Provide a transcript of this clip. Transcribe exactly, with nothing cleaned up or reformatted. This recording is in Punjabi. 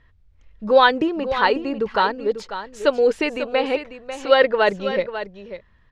ਗੁਆਂਢੀ ਮਿਠਾਈ ਦੀ ਦੁਕਾਨ ਵਿੱਚ ਸਮੋਸੇ ਦੀ ਮਹਿਕ ਸਵਰਗ ਵਰਗੀ ਹੈ।